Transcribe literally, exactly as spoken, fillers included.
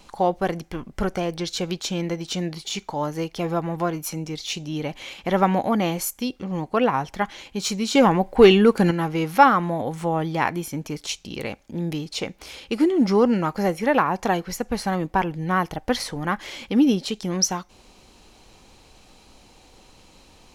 coopera di proteggerci a vicenda dicendoci cose che avevamo voglia di sentirci dire. Eravamo onesti l'uno con l'altra e ci dicevamo quello che non avevamo voglia di sentirci dire invece. E quindi un giorno una cosa tira l'altra e questa persona mi parla di un'altra persona e mi dice che non sa